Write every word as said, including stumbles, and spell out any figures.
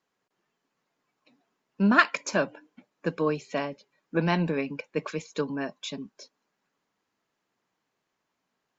"Maktub," the boy said, remembering the crystal merchant.